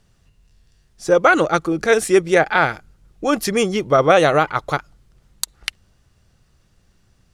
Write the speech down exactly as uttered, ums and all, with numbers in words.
Sɛ ɛba no akonkansie bi a, wontumi nyi baba yara akwa.